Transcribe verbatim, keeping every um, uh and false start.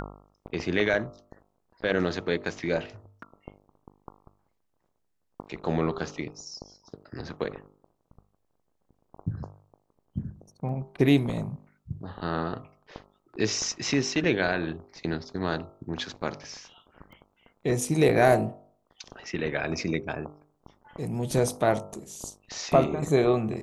es ilegal, pero no se puede castigar. ¿Que cómo lo castigas? No se puede. Es un crimen. Ajá. Es, sí, es ilegal, si no estoy mal, en muchas partes. Es ilegal Es ilegal, es ilegal. en muchas partes. Sí. ¿Partes de dónde?